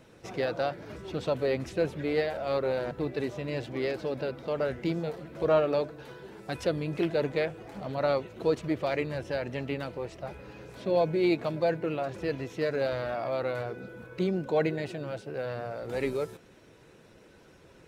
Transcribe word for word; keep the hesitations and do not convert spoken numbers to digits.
किया था, सो सब यंगस्टर्स भी है और टू थ्री सीनियर्स भी है, सो थोड़ा टीम पूरा लोग अच्छा मिंकल करके, हमारा कोच भी फॉरेनर से अर्जेंटीना कोच था, सो अभी compare to last year this year और team coordination was very good.